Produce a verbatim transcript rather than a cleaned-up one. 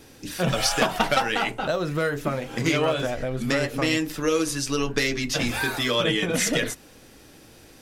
of Steph Curry. That was very funny. He that was. That. that was man, very funny. Man throws his little baby teeth at the audience. Gets